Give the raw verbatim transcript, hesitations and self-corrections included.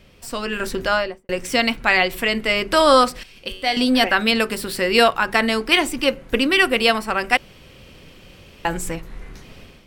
sobre el resultado de las elecciones para el Frente de Todos. Está en línea también lo que sucedió acá en Neuquén, así que primero queríamos arrancar.